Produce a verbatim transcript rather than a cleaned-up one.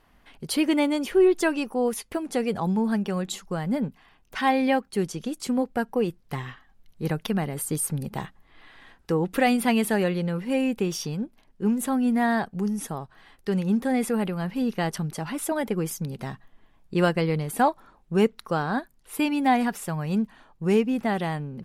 최근에는 효율적이고 수평적인 업무 환경을 추구하는 탄력 조직이 주목받고 있다. 이렇게 말할 수 있습니다. 또 오프라인상에서 열리는 회의 대신 음성이나 문서 또는 인터넷을 활용한 회의가 점차 활성화되고 있습니다. 이와 관련해서 웹과 세미나의 합성어인 웨비나란